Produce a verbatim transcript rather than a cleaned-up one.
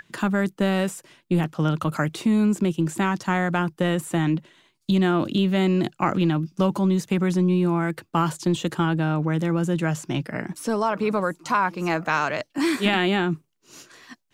covered this. You had political cartoons making satire about this. And, you know, even, you know, local newspapers in New York, Boston, Chicago, where there was a dressmaker. So a lot of people were talking about it. Yeah, yeah.